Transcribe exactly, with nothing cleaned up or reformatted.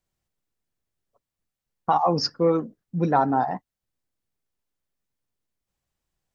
हाँ, उसको बुलाना है।